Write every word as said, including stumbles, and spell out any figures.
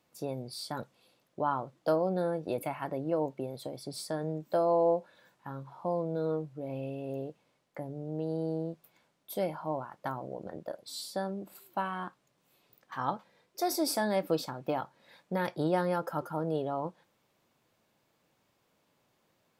肩上，哇，哆呢也在它的右边，所以是升哆。然后呢 ，re 跟咪，最后啊到我们的升发。好，这是升 F 小调，那一样要考考你咯。